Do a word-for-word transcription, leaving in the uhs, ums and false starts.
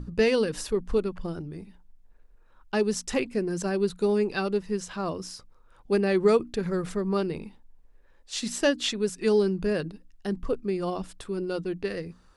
Bailiffs were put upon me. I was taken as I was going out of his house, when I wrote to her for money. She said she was ill in bed, and put me off to another day.